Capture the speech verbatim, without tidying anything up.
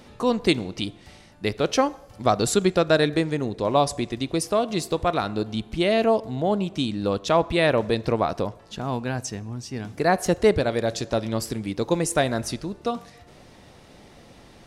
contenuti. Detto ciò, vado subito a dare il benvenuto all'ospite di quest'oggi. Sto parlando di Piero Monitillo. Ciao Piero, ben trovato. Ciao, grazie, buonasera. Grazie a te per aver accettato il nostro invito. Come stai innanzitutto?